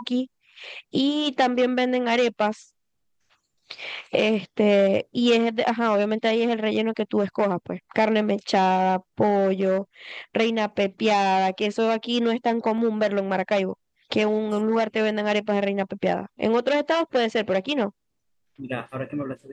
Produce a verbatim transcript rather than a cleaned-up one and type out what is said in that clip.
aquí y también venden arepas. Este, y es, de- ajá, obviamente ahí es el relleno que tú escojas, pues, carne mechada, pollo, reina pepiada, que eso aquí no es tan común verlo en Maracaibo, que en un, un lugar te vendan arepas de reina pepiada. En otros estados puede ser, pero aquí no. Mira, ahora que me hablaste